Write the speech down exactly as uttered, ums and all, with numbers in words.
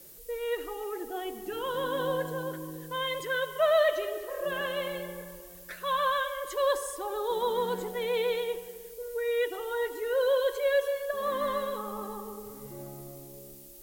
Behold thy daughter and her virgin train come to salute thee with all duties long.